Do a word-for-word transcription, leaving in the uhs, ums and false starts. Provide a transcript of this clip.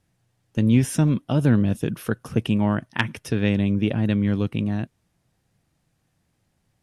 Then use some other method for clicking or activating the item you're looking at.